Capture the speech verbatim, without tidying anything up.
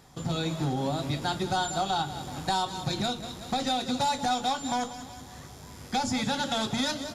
Thời của Việt Nam chúng ta đó là Đàm Vĩnh Hưng. Bây giờ chúng ta chào đón một ca sĩ rất là nổi tiếng.